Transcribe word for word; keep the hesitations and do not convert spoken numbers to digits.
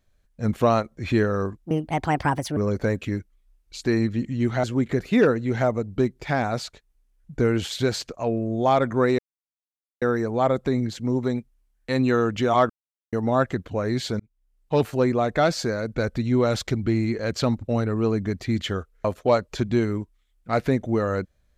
in front here. At Plant Profits. Really, thank you, Steve. You, you as we could hear, you have a big task. There's just a lot of gray area, a lot of things moving in your geography, your marketplace, and hopefully, like I said, that the U S can be at some point a really good teacher of what to do. I think we're at